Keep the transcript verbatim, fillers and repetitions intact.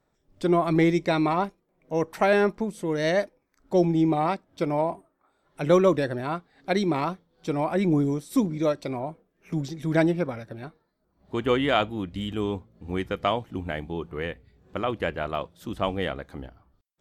ကျွန်တော်အမေရိကန်မှာဟို Triumph Food ဆိုတဲ့ကုမ္ပဏီမှာကျွန်တော်အလုပ်လုပ်တယ်ခင်ဗျာအဲ့ဒီမှာကျွန်တော်အဲ့ဒီငွေကိုစုပြီးတော့ကျွန်တော်လူလူတန်းချင်းဖြစ်ပါတယ်ခင်ဗျာကိုကျော်ကြီးကအခုဒီလိုငွေတစ်သောင်းလှူနိုင်ဖို့အတွက်ဘယ်လောက်ကြာကြာလောက်စုဆောင်းခဲ့ရလဲခင်ဗျာ